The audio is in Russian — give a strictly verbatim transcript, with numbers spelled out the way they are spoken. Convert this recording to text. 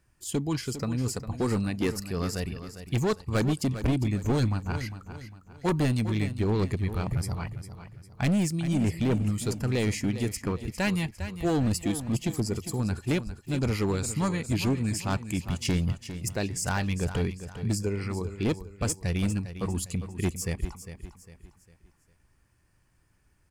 все больше становился похожим на детский лазарет. И вот в обитель прибыли двое монашек. Обе они были биологами по образованию. Они изменили хлебную составляющую детского питания, полностью исключив из рациона хлеб на дрожжевой основе и жирные сладкие печенья, и стали сами готовить бездрожжевой хлеб по старинным русским рецептам.